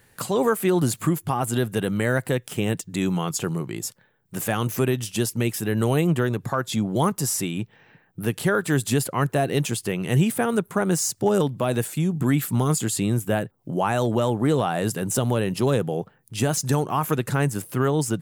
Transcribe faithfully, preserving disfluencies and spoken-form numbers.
Cloverfield is proof positive that America can't do monster movies. The found footage just makes it annoying during the parts you want to see. The characters just aren't that interesting, and he found the premise spoiled by the few brief monster scenes that, while well realized and somewhat enjoyable, just don't offer the kinds of thrills that